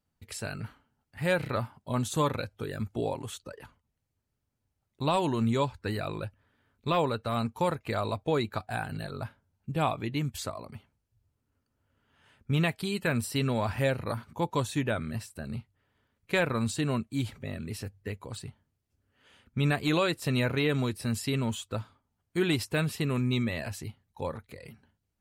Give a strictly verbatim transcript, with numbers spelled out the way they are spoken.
Herra on sorrettujen puolustaja. Laulun johtajalle lauletaan korkealla poikaäänellä Daavidin psalmi. Minä kiitän sinua, Herra, koko sydämestäni. Kerron sinun ihmeelliset tekosi. Minä iloitsen ja riemuitsen sinusta, ylistän sinun nimeäsi korkein.